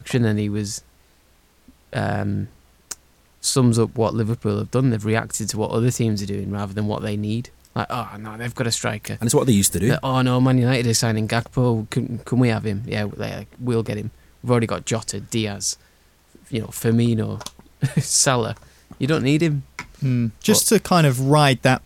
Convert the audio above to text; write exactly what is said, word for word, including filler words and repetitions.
and he was um, sums up what Liverpool have done. They've reacted to what other teams are doing rather than what they need. Like, oh no, they've got a striker, and it's what they used to do. Like, oh no, Man United are signing Gakpo. Can, can we have him? Yeah, like, we'll get him. We've already got Jota, Diaz, you know, Firmino, Salah. You don't need him. Mm. Just but, to kind of ride that